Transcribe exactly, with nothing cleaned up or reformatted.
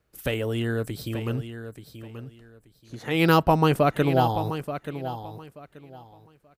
failure of a human. Failure of a human. He's hanging up on my fucking wall. On my fucking wall.